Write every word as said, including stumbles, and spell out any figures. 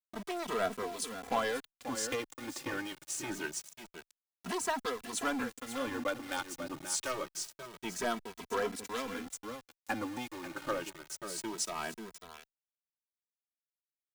A bolder effort was required to escape from the tyranny of the Caesars. This effort was rendered familiar by the maxims of the Stoics, the example of the bravest Romans, and the legal encouragements of suicide.